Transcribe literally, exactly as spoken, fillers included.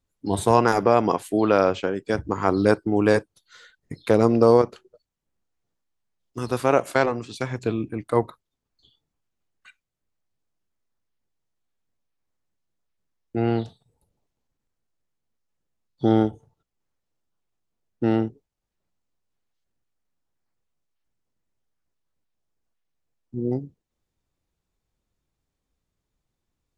مصانع بقى مقفولة، شركات، محلات، مولات، الكلام دوت. هذا فرق فعلا في صحة ال- الكوكب. مم. مم. مم. مم.